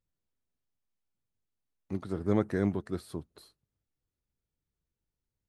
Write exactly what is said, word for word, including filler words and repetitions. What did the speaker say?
ممكن تستخدمها كإنبوت للصوت.